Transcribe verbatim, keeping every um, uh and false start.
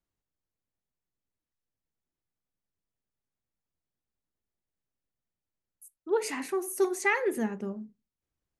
为啥送送扇子啊都？